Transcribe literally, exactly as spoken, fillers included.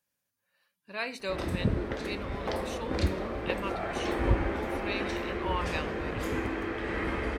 Reisdokumenten binne oan in persoan jûn en moatte besoarge, oanfreegje en ôfhelle wurde.